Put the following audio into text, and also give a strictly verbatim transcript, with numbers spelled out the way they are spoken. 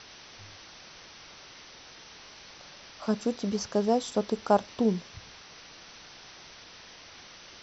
хочу тебе сказать что ты cartoon